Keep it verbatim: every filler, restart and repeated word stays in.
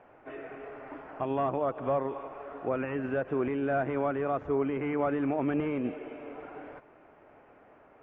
الله أكبر. والعزة لله ولرسوله وللمؤمنين.